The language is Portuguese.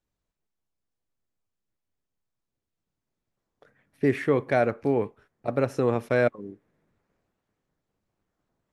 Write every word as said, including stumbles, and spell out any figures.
Fechou, cara. Pô, abração, Rafael.